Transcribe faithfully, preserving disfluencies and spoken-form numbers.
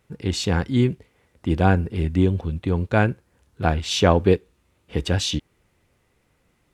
的声音，伫咱的灵魂中间来消灭或者是